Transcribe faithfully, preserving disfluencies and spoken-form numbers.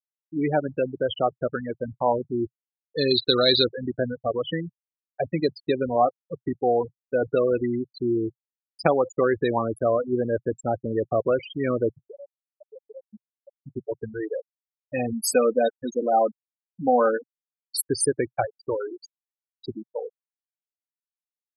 we haven't done the best job covering as Anthology, is the rise of independent publishing. I think it's given a lot of people the ability to tell what stories they want to tell, even if it's not going to get published. You know, that people can read it. And so that has allowed more specific type stories to be told.